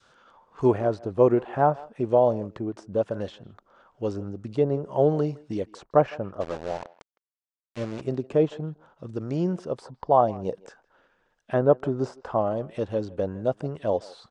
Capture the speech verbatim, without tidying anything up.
who has devoted half a volume to its definition, was in the beginning only the expression of a want, and the indication of the means of supplying it, and up to this time it has been nothing else.